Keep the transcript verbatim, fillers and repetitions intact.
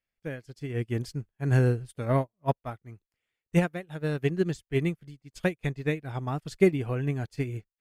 sagde altså til Erik Jensen. Han havde større opbakning. Det her valg har været ventet med spænding, fordi de tre kandidater har meget forskellige holdninger til